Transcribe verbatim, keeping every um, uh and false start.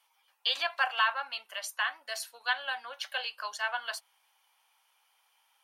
Ella parlava mentrestant, desfogant l'enuig que li causaven les